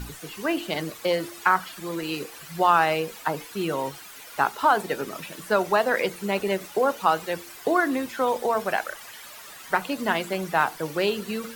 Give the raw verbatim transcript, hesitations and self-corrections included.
the situation is actually why I feel that positive emotion. So whether it's negative or positive or neutral or whatever, recognizing that the way you